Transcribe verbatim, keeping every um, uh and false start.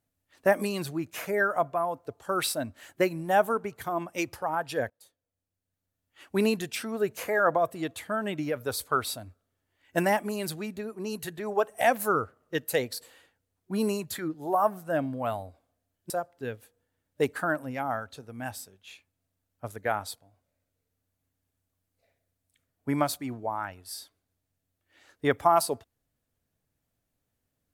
That means we care about the person. They never become a project. We need to truly care about the eternity of this person. And that means we do need to do whatever it takes. We need to love them well, receptive they currently are to the message of the gospel. We must be wise. The Apostle